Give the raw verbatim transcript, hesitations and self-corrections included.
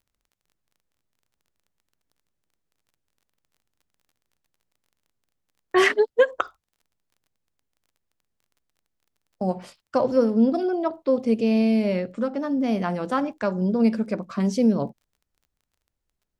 어, 그러니까 우선 운동 능력도 되게 부럽긴 한데 난 여자니까 운동에 그렇게 막 관심은 없.